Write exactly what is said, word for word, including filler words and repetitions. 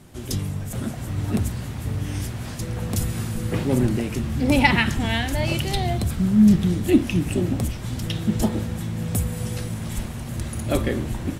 Roman bacon. Yeah, I know you did. Mm-hmm. Thank you so much. Okay.